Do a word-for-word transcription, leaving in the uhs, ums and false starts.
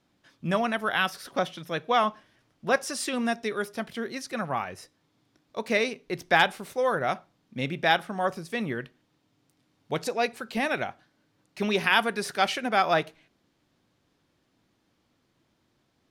No one ever asks questions like, well, let's assume that the Earth's temperature is going to rise. Okay, it's bad for Florida, maybe bad for Martha's Vineyard. What's it like for Canada? Can we have a discussion about, like,